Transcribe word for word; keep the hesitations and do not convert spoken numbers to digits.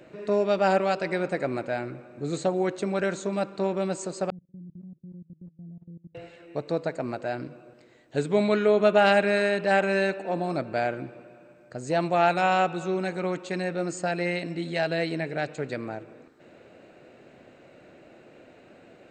በባህሩ አጠገብ ተቀመጠ። ብዙ ሰዎችም ወደ እርሱ መጥቶ በመሰብሰብ ወጥቶ ተቀመጠ። ሕዝቡም ሁሉ በባህር ዳር ቆመው ነበር። ከዚያም በኋላ ብዙ ነገሮችን በምሳሌ እንዲያለ ይነግራቸው ጀመር።